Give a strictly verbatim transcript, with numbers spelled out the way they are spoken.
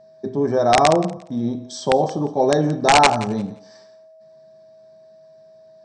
diretor-geral e sócio do Colégio Darwin.